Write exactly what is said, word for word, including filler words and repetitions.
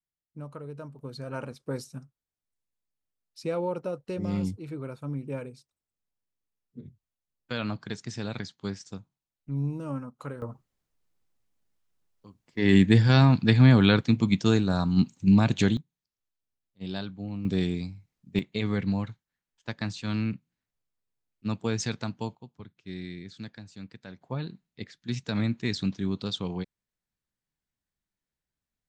No creo que tampoco sea la respuesta. Sí aborda temas Sí, y figuras familiares. pero no crees que sea la respuesta. No, no creo. Ok, deja, déjame hablarte un poquito de la M- Marjorie, el álbum de, de Evermore. Esta canción no puede ser tampoco porque es una canción que tal cual, explícitamente es un tributo a su abuela.